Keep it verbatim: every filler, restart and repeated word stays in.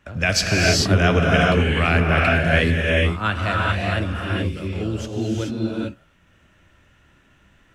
That's cool. So that would have been a cool ride back in the day. I had a old school